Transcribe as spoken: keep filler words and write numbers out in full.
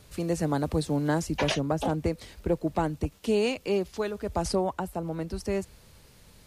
fin de semana pues una situación bastante preocupante. ¿Qué eh, fue lo que pasó hasta el momento ustedes?